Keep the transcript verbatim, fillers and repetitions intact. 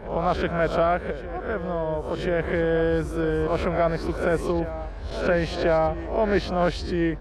o naszych meczach. Na pewno pociechy z osiąganych sukcesów, szczęścia, pomyślności.